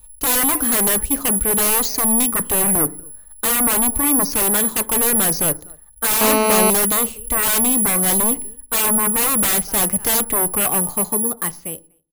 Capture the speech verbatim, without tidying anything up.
তেওঁলোক হানাফী সম্প্ৰদায়ৰ সুন্নী গোটৰ লোক আৰু মণিপুৰী মুছলমানসকলৰ মাজত আৰব, বাংলাদেশ, তোৱানী, বঙালী আৰু মোগল বা চাঘতা তুৰ্কৰ অংশসমূহ আছে।